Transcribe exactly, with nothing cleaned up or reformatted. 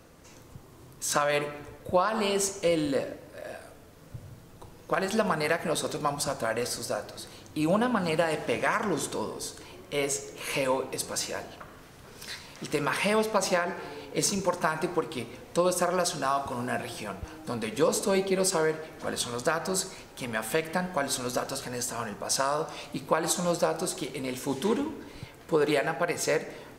saber cuál es, el, uh, cuál es la manera que nosotros vamos a traer estos datos. Y una manera de pegarlos todos es geoespacial. El tema geoespacial es importante porque todo está relacionado con una región. Donde yo estoy, quiero saber cuáles son los datos que me afectan, cuáles son los datos que han estado en el pasado y cuáles son los datos que en el futuro podrían aparecer